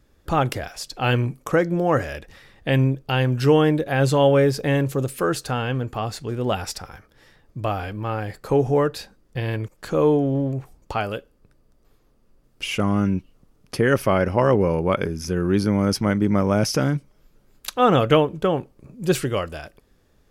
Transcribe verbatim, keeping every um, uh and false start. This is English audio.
podcast. I'm Craig Moorhead, and I'm joined, as always, and for the first time, and possibly the last time, by my cohort and co-pilot, Sean Terrified Harwell. What is there a reason why this might be my last time? Oh no, don't don't disregard that.